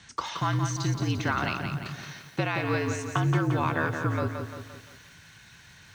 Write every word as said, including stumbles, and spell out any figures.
constantly drowning, that I was underwater for most